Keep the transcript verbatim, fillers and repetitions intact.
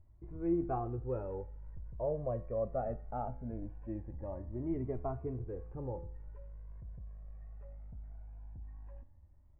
Rebound as well. Oh my god, that is absolutely stupid, guys. We need to get back into this. Come on.